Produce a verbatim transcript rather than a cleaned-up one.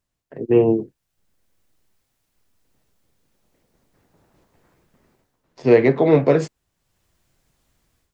Eh, se ve que es como un, pres-